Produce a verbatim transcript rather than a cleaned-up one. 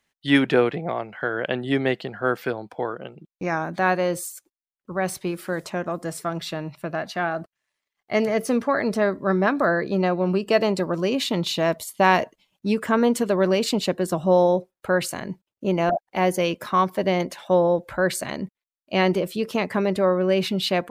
you doting on her and you making her feel important. Yeah, that is a recipe for total dysfunction for that child. And it's important to remember, you know, when we get into relationships, that you come into the relationship as a whole person, you know, as a confident whole person. And if you can't come into a relationship